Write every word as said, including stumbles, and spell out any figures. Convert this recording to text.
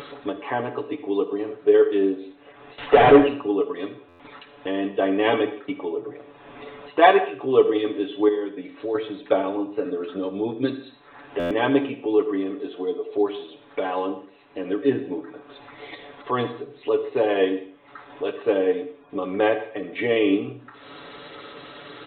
mechanical equilibrium, there is static equilibrium and dynamic equilibrium. Static equilibrium is where the forces balance and there is no movement. Dynamic equilibrium is where the forces balance and there is movement. For instance, let's say, let's say Mehmet and Jane